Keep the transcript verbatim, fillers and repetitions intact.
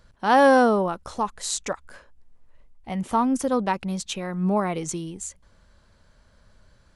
Oh, a clock struck, and Thong settled back in his chair more at his ease.